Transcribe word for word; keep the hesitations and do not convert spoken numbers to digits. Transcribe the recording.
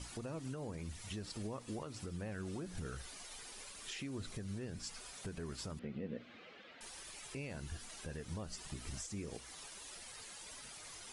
Without knowing just what was the matter with her, she was convinced that there was something in it, and that it must be concealed.